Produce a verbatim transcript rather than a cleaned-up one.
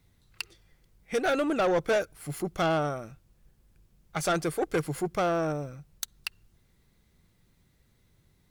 Henanum na wope fufu pa. Asante fo pe fufu pa.